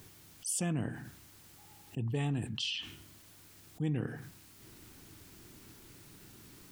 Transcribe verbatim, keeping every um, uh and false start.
center, advantage, winner.